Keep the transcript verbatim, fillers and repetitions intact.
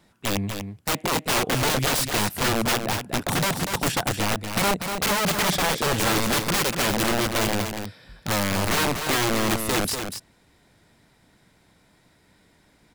in kahit na ikaw oblivious ka from bad acting, ako nakita ko siya agad. Kaya hindi ko siya agad. Nakita ko yung long-term films.